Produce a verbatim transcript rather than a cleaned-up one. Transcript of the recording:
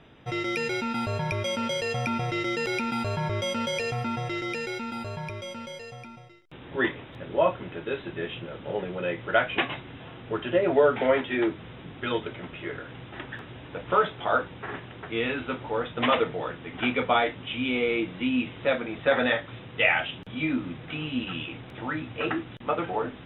Greetings and welcome to this edition of Only One Egg Productions, where today we're going to build a computer. The first part is, of course, the motherboard, the Gigabyte G A Z seventy-seven X U D three eight motherboard.